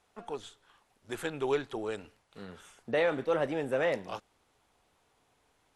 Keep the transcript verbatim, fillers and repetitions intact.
ماركوس ديفند ويل تو وين. دايما بتقولها دي من زمان.